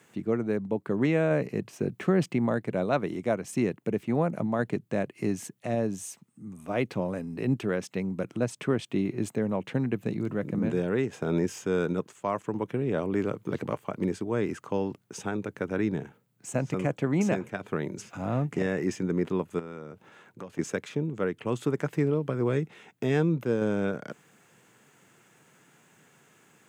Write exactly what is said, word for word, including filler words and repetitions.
If you go to the Boqueria, it's a touristy market. I love it. You got to see it. But if you want a market that is as vital and interesting but less touristy, is there an alternative that you would recommend? There is, and it's uh, not far from Boqueria, only like about five minutes away. It's called Santa Catarina. Santa San, Catarina? Saint Catherine's. Oh, okay. Yeah, it's in the middle of the Gothic section, very close to the cathedral, by the way. And... Uh,